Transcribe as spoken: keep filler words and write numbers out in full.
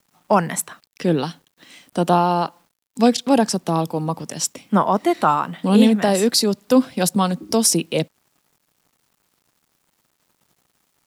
onnesta. Kyllä. Tota, voiko, voidaanko ottaa alkuun makutesti? No otetaan. Mulla on ihmeessä. Nimittäin yksi juttu, josta mä oon nyt tosi ep...